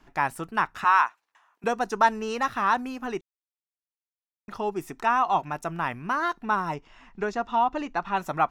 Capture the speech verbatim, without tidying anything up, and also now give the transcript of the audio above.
การสุดหนักค่ะโดยปัจจุบันนี้นะคะมีผลิตโควิด สิบเก้า ออกมาจำหน่ายมากมายโดยเฉพาะผลิตภัณฑ์สำหรับ